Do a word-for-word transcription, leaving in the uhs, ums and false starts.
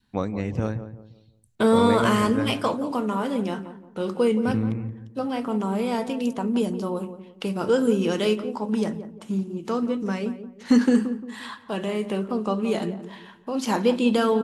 mỗi ngày thôi. Còn Ờ, à lúc nãy cậu cũng còn nói rồi nhở. Tớ quên mất. ừm, Lúc nãy còn nói à, thích đi tắm biển rồi. Kể cả ước gì ở đây cũng có biển thì tốt biết mấy. Ở đây tớ không có biển, cũng chả biết đi đâu.